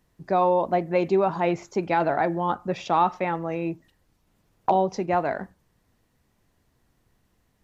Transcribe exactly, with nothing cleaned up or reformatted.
go, like they do a heist together. I want the Shaw family all together.